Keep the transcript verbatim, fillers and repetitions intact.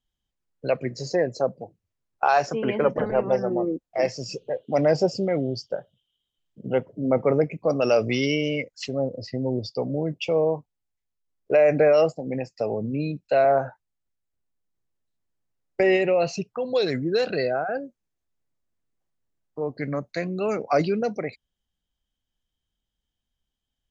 La princesa y el sapo. Ah, esa Sí, ese película, por también, ejemplo, es de amor. bueno, A esa sí- eh, bueno, esa sí me gusta. Rec- Me acuerdo que cuando la vi, sí me, sí me gustó mucho. La de Enredados también está bonita. Pero así como de vida real, como que no tengo. Hay una, por ejemplo,